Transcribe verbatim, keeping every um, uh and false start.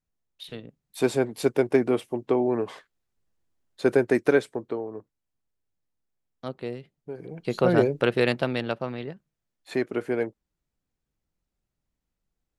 Sí. sesenta setenta y dos punto uno. setenta y tres punto uno. Ok. Eh, ¿Qué Está cosa? bien. ¿Prefieren también la familia? Sí, prefieren